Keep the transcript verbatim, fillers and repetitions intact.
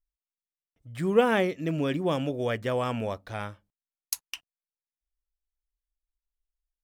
Julai nĩ mweri wa mũgwanja wa mwaka.